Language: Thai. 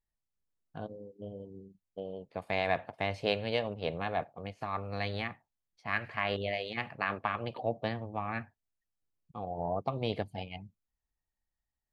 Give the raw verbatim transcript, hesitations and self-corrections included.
เออเออเออกาแฟแบบกาแฟเชนก็เยอะผมเห็นมาแบบอเมซอนอะไรเงี้ยช้างไทยอะไรเงี้ยตามปั๊มนี่ครบเลยนะคุณบอลนะอ๋อต้องมีกาแฟ